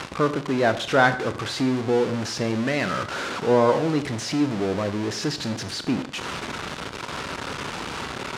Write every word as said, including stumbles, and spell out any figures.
perfectly abstract or perceivable in the same manner, or are only conceivable by the assistance of speech.